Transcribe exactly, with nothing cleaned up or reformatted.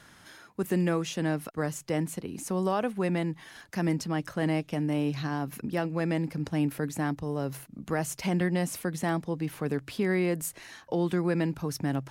with the notion of breast density. So a lot of women come into my clinic and they have, young women complain, for example, of breast tenderness, for example, before their periods. Older women, postmenopausal